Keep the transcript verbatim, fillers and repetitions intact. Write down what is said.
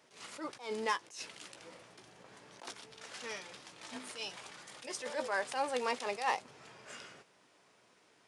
fruit and nut. Hmm, let's see. Mister Goodbar sounds like my kind of guy.